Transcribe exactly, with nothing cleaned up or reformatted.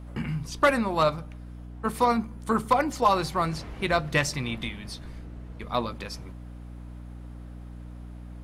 Spreading the love. For fun, for fun, flawless runs, hit up Destiny Dudes. Yo, I love Destiny.